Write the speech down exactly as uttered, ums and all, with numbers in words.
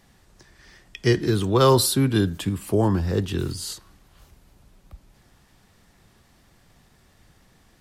It is well suited to form hedges.